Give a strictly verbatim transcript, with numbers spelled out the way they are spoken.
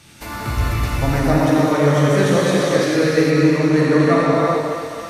Comenzamos con varios excesos, que ha sido detenido un hombre en Locamo